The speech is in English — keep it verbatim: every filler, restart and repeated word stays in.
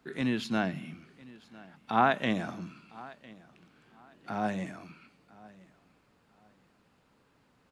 In his name, I am, I am, I am.